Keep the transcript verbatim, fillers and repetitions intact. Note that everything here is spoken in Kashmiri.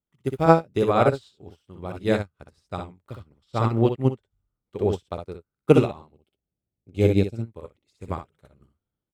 دفاع دیوارس اوس نہٕ واریاہ حدس تام کانٛہہ نۄقصان ووتمُت تہٕ اوس پتہٕ قلعہٕ آمُت گیریژن پٲٹھۍ استعمال کرنہٕ۔